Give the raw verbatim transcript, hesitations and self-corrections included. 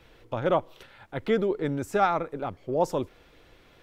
القاهرة أكدوا أن سعر القمح وصل